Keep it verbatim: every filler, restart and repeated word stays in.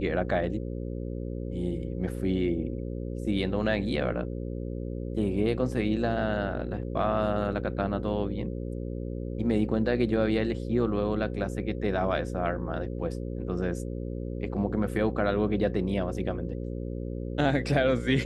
que era Kaelit, y me fui siguiendo una guía, ¿verdad? Llegué, conseguí la, la espada, la katana, todo bien. Y me di cuenta de que yo había elegido luego la clase que te daba esa arma después. Entonces, es como que me fui a buscar algo que ya tenía, básicamente. Ah, claro, sí.